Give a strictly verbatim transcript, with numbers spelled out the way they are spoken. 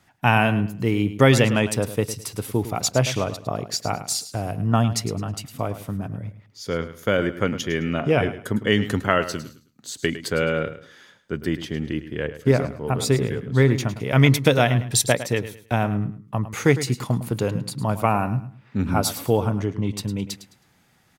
And the Brose motor fitted to the full-fat Specialized bikes, that's uh, ninety or ninety-five from memory. So fairly punchy in that, yeah. in comparative speak to the detuned D P eight, for yeah, example. Yeah, absolutely. Really chunky. I mean, to put that in perspective, um, I'm pretty confident my van mm-hmm. has four hundred newton meter.